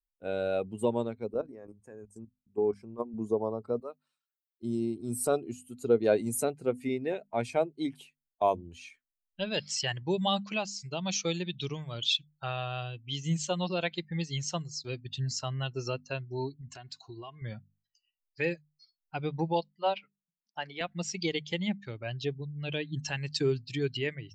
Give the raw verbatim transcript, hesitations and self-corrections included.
Ee, bu zamana kadar, yani internetin doğuşundan bu zamana kadar i- insan üstü trafik, yani insan trafiğini aşan ilk almış. Evet yani bu makul aslında ama şöyle bir durum var. Aa, biz insan olarak hepimiz insanız ve bütün insanlar da zaten bu interneti kullanmıyor. Ve abi bu botlar hani yapması gerekeni yapıyor. Bence bunlara interneti öldürüyor diyemeyiz.